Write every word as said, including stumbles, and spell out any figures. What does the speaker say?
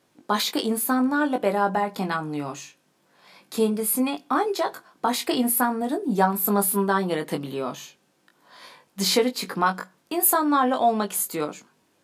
başka insanlarla beraberken anlıyor. Kendisini ancak başka insanların yansımasından yaratabiliyor. Dışarı çıkmak, insanlarla olmak istiyor.